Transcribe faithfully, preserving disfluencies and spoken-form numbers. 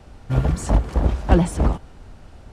Olesiko.